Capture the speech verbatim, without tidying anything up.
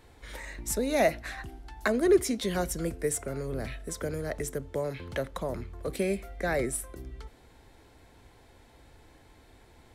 So yeah, I'm going to teach you how to make this granola. This granola is the bomb dot com. Okay, guys.